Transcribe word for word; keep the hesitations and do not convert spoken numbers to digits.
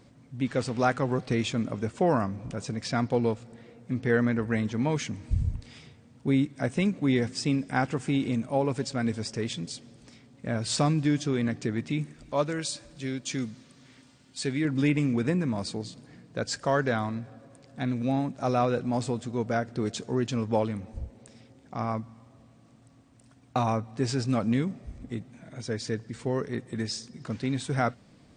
because of lack of rotation of the forearm. That's an example of impairment of range of motion. We, I think we have seen atrophy in all of its manifestations, uh, some due to inactivity, others due to severe bleeding within the muscles that scar down and won't allow that muscle to go back to its original volume. Uh, uh, this is not new. It, as I said before, it, it, is, it continues to happen.